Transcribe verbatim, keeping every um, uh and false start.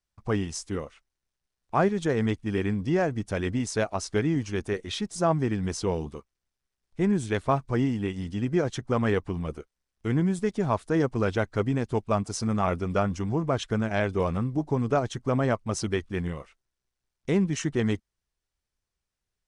payı istiyor. Ayrıca emeklilerin diğer bir talebi ise asgari ücrete eşit zam verilmesi oldu. Henüz refah payı ile ilgili bir açıklama yapılmadı. Önümüzdeki hafta yapılacak kabine toplantısının ardından Cumhurbaşkanı Erdoğan'ın bu konuda açıklama yapması bekleniyor. En düşük emekli